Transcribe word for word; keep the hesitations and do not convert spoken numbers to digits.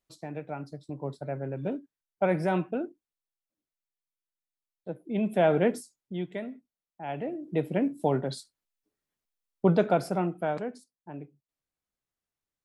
standard transaction codes are available. For example, in favorites, you can add in different folders. Put the cursor on favorites and